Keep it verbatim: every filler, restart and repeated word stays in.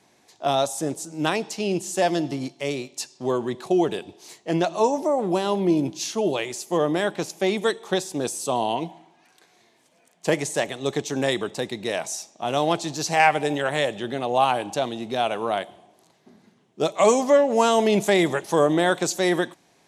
uh, since nineteen seventy-eight were recorded. And the overwhelming choice for America's favorite Christmas song, take a second, look at your neighbor, take a guess. I don't want you to just have it in your head. You're going to lie and tell me you got it right. The overwhelming favorite for America's favorite